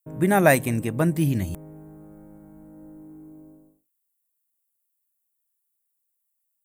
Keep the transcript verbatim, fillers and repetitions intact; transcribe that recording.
बिना लाइक इनके बनती ही नहीं।